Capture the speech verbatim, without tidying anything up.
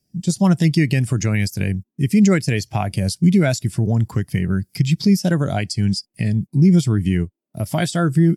Just want to thank you again for joining us today. If you enjoyed today's podcast, we do ask you for one quick favor. Could you please head over to iTunes and leave us a review? A five-star review